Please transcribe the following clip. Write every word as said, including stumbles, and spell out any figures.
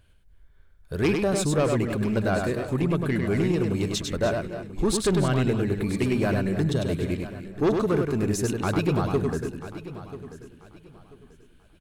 Rita சூறாவளிக்கு முன்னதாக குடிமக்கள் வெளியேற முயற்சிப்பதால் ஹூஸ்டன் மாநிலங்களுக்கு இடையேயான நெடுஞ்சாலைகளில் போக்குவரத்து நெரிசல் அதிகமாக உள்ளது.